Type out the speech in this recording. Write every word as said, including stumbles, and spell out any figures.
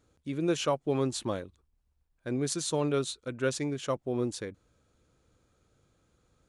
Even the shopwoman smiled. And Missus Saunders, addressing the shopwoman, said,